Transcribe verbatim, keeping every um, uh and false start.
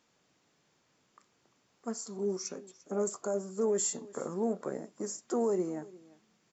послушать рассказ зощенко глупая история